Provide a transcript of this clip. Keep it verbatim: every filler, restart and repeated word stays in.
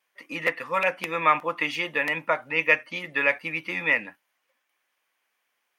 Il est relativement protégé d'un impact négatif de l'activité humaine.